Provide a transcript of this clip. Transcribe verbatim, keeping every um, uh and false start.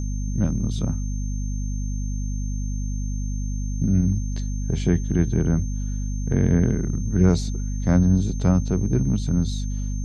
yanınıza. Hmm, teşekkür ederim. Ee, biraz kendinizi tanıtabilir misiniz?